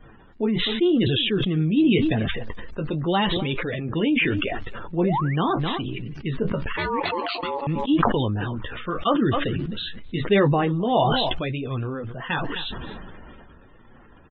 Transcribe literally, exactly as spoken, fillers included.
What is seen is a certain immediate benefit that the glassmaker and glazier get. What is not seen is that the power of an equal amount for other things is thereby lost by the owner of the house.